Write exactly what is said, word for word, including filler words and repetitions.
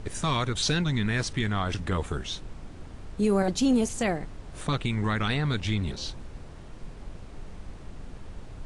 thought of sending in espionage gophers. You are a genius, sir. Fucking right, I am a genius.